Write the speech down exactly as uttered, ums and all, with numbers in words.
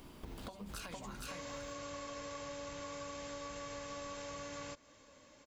ต้องใครวะใครวะ